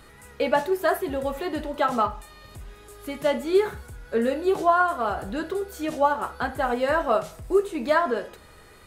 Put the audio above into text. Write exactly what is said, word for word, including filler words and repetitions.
Et bah tout ça c'est le reflet de ton karma. C'est-à-dire le miroir de ton tiroir intérieur où tu gardes